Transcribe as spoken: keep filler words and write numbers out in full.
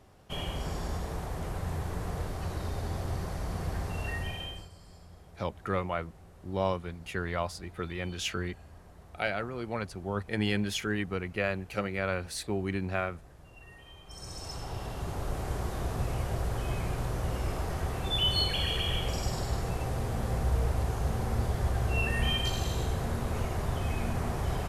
Helped grow my love and curiosity for the industry. I, I really wanted to work in the industry, but again, coming out of school, we didn't have